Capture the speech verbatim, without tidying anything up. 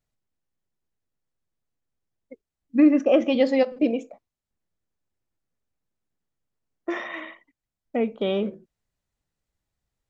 Dices que es que yo soy optimista. Ok.